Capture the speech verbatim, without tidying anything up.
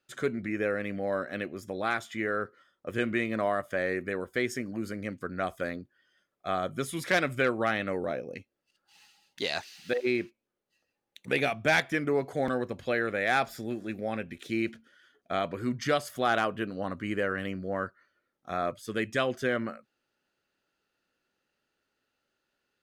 couldn't be there anymore, and it was the last year of him being an R F A. They were facing losing him for nothing. Uh, this was kind of their Ryan O'Reilly. Yeah. They they got backed into a corner with a player they absolutely wanted to keep, uh, but who just flat out didn't want to be there anymore. Uh, so they dealt him